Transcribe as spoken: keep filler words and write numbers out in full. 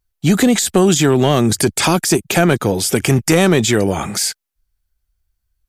you can expose your lungs to toxic chemicals that can damage your lungs.